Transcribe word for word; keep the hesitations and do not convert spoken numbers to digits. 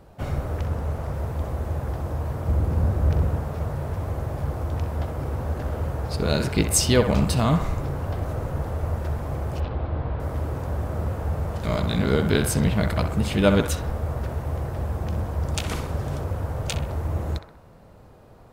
So, also geht's hier runter. Oh, den Ölbild nehme ich mal gerade nicht wieder mit.